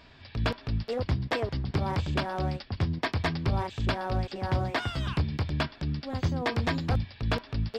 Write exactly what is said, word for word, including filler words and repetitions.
Eu, eu, wash yellow, wash yellow, yellow, wash only,